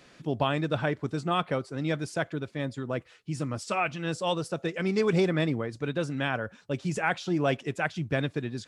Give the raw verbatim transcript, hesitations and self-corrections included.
People buy into the hype with his knockouts. And then you have this sector of the fans who are like, he's a misogynist, all this stuff. They, I mean, they would hate him anyways, but it doesn't matter. Like he's actually like, it's actually benefited his